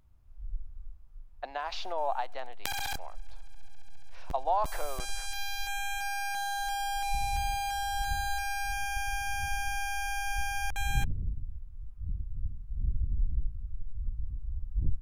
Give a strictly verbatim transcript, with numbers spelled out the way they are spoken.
A national identity was formed. A law code